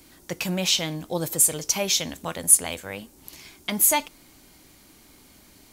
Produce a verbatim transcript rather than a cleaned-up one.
the commission or the facilitation of modern slavery. And second,